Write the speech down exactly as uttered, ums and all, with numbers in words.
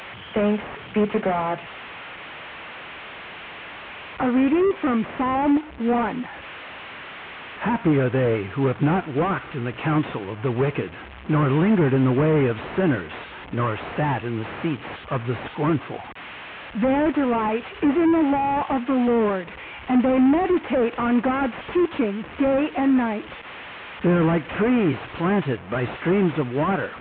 Thanks be to God. A reading from Psalm one. Happy are they who have not walked in the counsel of the wicked, nor lingered in the way of sinners, nor sat in the seats of the scornful. Their delight is in the law of the Lord, and they meditate on God's teaching day and night. They are like trees planted by streams of water,